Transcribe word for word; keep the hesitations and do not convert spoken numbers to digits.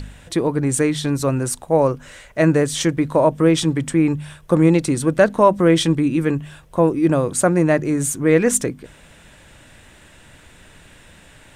to organizations on this call, and there should be cooperation between communities. Would that cooperation be even, co- you know, something that is realistic?